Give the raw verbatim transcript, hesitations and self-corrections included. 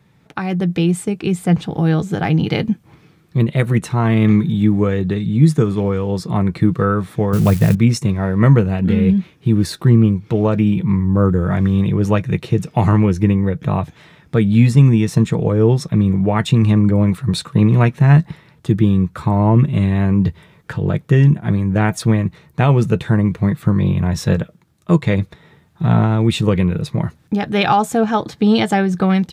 I had the basic essential oils that I needed. And every time you would use those oils on Cooper for like that bee sting, I remember that day, mm-hmm. he was screaming bloody murder. I mean, it was like the kid's arm was getting ripped off. But using the essential oils, I mean, watching him going from screaming like that to being calm and collected, I mean, that's when, that was the turning point for me. And I said, okay, uh, we should look into this more. Yep, they also helped me as I was going